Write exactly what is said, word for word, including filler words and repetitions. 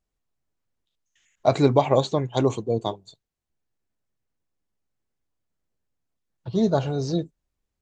اكل البحر اصلا حلو في الدايت عامه. اكيد عشان الزيت.